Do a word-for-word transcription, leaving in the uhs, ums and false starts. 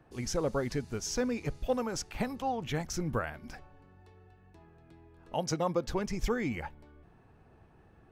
celebrated the semi-eponymous Kendall Jackson brand. On to number twenty-three.